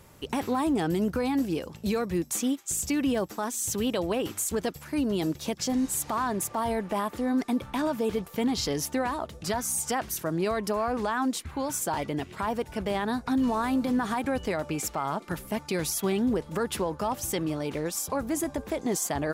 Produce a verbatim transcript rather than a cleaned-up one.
At Langham in Grandview, your boutique Studio Plus suite awaits with a premium kitchen, spa-inspired bathroom, and elevated finishes throughout. Just steps from your door, lounge poolside in a private cabana, unwind in the hydrotherapy spa, perfect your swing with virtual golf simulators, or visit the fitness center